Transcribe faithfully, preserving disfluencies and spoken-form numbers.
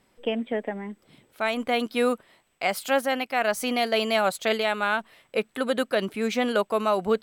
કેમ છો તમે? Fine, thank you. એસ્ટ્રાઝેનેકા રસીને લઈને ઓસ્ટ્રેલિયામાં એટલું બધું કન્ફ્યુઝન લોકોમાં ઊભું